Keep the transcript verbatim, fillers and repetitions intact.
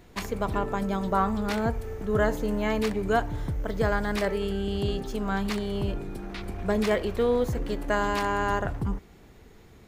Masih bakal panjang banget durasinya. Ini juga perjalanan dari Cimahi Banjar itu sekitar